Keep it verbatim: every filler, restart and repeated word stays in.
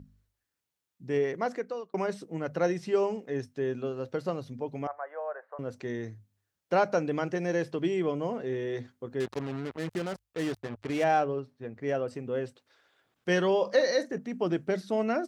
De, más que todo, como es una tradición, este, los- las personas un poco más mayores son las que tratan de mantener esto vivo, ¿no? Eh, porque como me- mencionas, ellos se han criado, se han criado haciendo esto. Pero e- este tipo de personas